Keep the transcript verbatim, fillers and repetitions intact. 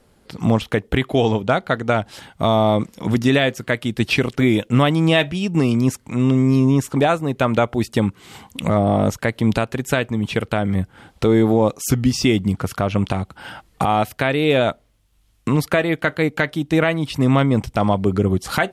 можно сказать, приколов, да, когда э, выделяются какие-то черты, но они не обидные, не, не, не связанные там, допустим, э, с какими-то отрицательными чертами твоего собеседника, скажем так, а скорее, ну, скорее как, какие-то ироничные моменты там обыгрываются. Хотя